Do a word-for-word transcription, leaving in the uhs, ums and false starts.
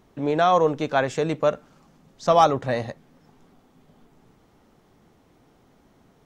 मीना और उनकी कार्यशैली पर सवाल उठ रहे हैं।